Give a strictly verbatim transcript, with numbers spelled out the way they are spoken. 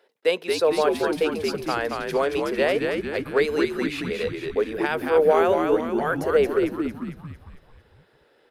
Thank you so much for taking some time to join me today. I greatly appreciate it. Whether you have for a while or you are today,